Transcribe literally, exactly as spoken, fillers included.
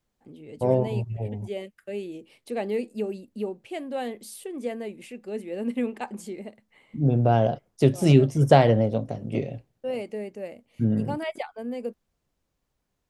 感觉，就是那一个瞬哦，间可以，就感觉有一有片段瞬间的与世隔绝的那种感觉。明白了，就自由自在的那种感觉。对对对，你刚嗯。才讲的那个。